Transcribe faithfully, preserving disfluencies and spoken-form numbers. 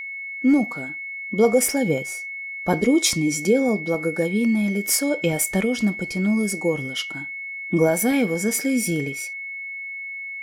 Ну-ка, благословясь. Подручный сделал благоговейное лицо и осторожно потянул из горлышка. Глаза его заслезились.